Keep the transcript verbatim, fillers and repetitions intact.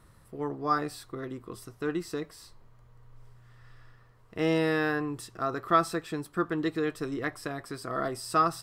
four y squared equals to thirty-six. And uh, the cross sections perpendicular to the x-axis are isosceles.